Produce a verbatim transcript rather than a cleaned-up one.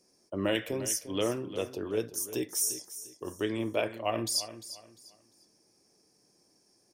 Americans learned that the Red Sticks were bringing back arms.